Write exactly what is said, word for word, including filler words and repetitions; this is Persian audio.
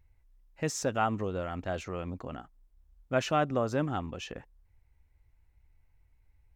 حس غم رو دارم تجربه میکنم و شاید لازم هم باشه.